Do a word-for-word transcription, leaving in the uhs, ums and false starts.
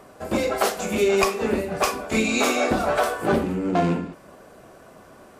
Get together and feel.